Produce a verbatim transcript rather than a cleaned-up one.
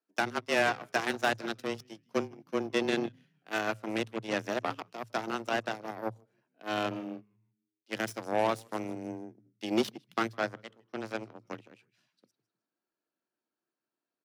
Dann habt ihr auf der einen Seite natürlich die Kunden, Kundinnen äh, von Metro, die ihr selber habt, auf der anderen Seite aber auch ähm, die Restaurants, von, die nicht zwangsweise Metro-Kunde sind, obwohl ich euch